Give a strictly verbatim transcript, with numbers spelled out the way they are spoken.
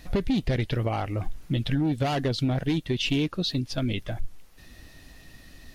Pepita a ritrovarlo, mentre lui vaga smarrito e cieco senza meta.